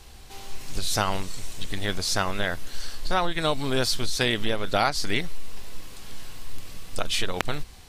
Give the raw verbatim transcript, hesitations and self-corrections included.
the sound. You can hear the sound there. So now we can open this with, say, if you have Audacity. That should open.